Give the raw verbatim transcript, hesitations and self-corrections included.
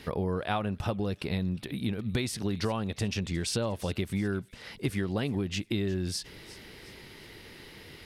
or out in public and, you know, basically drawing attention to yourself. Like if your if your language is